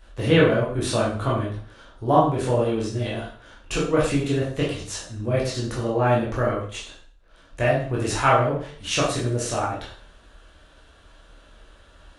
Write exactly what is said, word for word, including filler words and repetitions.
The hero, who saw him coming, long before he was near, took refuge in a thicket and waited until the lion approached. Then, with his arrow, he shot him in the side.